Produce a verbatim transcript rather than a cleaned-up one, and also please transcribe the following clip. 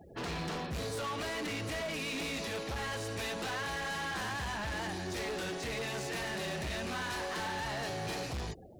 So many days you passed me by, till the tears standing in my eyes.